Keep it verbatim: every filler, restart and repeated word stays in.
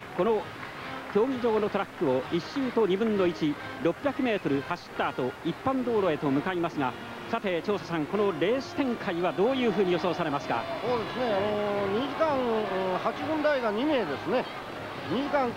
この競技場のトラックをいっ周とにぶんのいち、ろっぴゃくメートル走った後一般道路へと向かいますが、さて調査さん、このレース展開はどういうふうに予想されますか？そうですね、あのにじかんはっぷん台がに名ですね。にじかん